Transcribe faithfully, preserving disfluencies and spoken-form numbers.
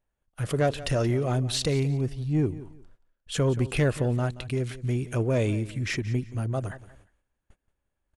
I forgot to tell you I'm staying with you, so be careful not to give me away if you should meet my mother."